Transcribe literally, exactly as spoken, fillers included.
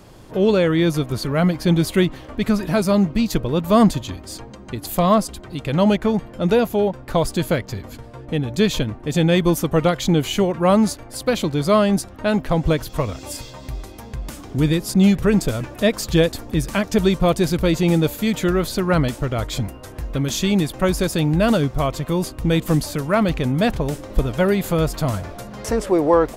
all areas of the ceramics industry because it has unbeatable advantages. It's fast, economical, and therefore cost-effective. In addition, it enables the production of short runs, special designs, and complex products. With its new printer, X-Jet is actively participating in the future of ceramic production. The machine is processing nanoparticles made from ceramic and metal for the very first time. Since we work